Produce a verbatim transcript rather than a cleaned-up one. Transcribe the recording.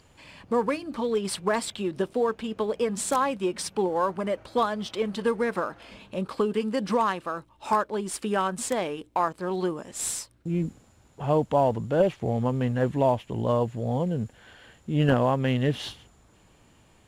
Marine police rescued the four people inside the Explorer when it plunged into the river, including the driver, Hartley's fiancé, Arthur Lewis. You hope all the best for them. I mean, they've lost a loved one, and, you know, I mean, it's